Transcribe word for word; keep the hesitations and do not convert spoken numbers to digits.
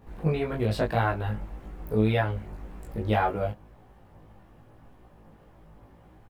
พรุ่งนี้มันหยุดราชการนะรู้ยังหยุดยาวด้วย